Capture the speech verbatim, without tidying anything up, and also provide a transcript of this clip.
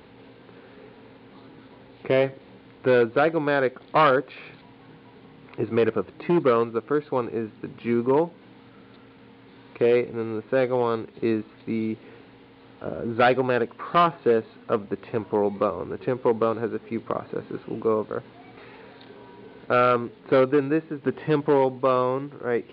Okay, the zygomatic arch is made up of two bones. The first one is the jugal, okay, and then the second one is the uh, zygomatic process of the temporal bone. The temporal bone has a few processes we'll go over. Um, so then this is the temporal bone right